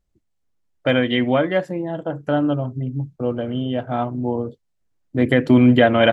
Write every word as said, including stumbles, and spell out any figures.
Pero ya igual ya seguían arrastrando los mismos problemillas ambos, de que tú ya no eras